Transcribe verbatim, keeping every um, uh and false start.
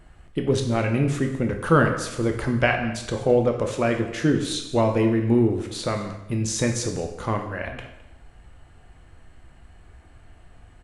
It was not an infrequent occurrence for the combatants to hold up a flag of truce while they removed some insensible comrade.